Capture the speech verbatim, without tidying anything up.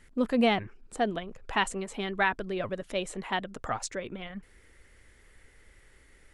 "Look again," said Link, passing his hand rapidly over the face and head of the prostrate man.